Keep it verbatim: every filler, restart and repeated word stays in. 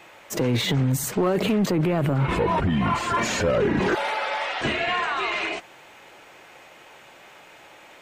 Stations working together for peace sake.